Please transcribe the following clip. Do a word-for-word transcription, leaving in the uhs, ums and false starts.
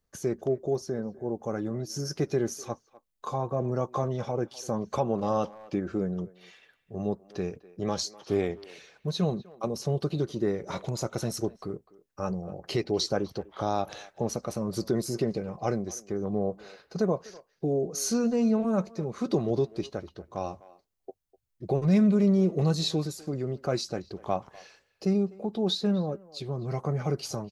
生、高校生の頃から読み続けてる作家が村上春樹さんかもなっていうふうに思っていまして、もちろん、あの、その時々で、あ、この作家さんにすごく、あの、傾倒したりとか、この作家さんをずっと読み続けるみたいなのがあるんですけれども、例えば、こう、数年読まなくてもふと戻ってきたりとか、ごねんぶりに同じ小説を読み返したりとか、っていうことをしてるのは、自分は村上春樹さん